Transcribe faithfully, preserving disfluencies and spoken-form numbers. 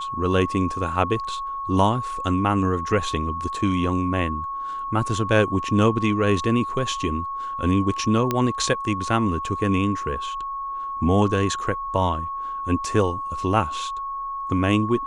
relating to the habits, life and manner of dressing of the two young men, matters about which nobody raised any question and in which no one except the examiner took any interest. More days crept by, until, at last, the main witness